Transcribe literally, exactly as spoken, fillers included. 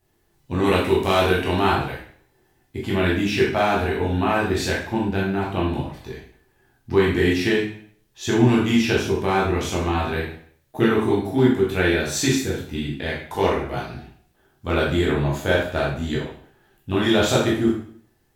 Onora tuo padre e tua madre, e chi maledisce padre o madre sia condannato a morte. Voi invece, se uno dice a suo padre o a sua madre, quello con cui potrai assisterti è Corban, vale a dire un'offerta a Dio, non li lasciate più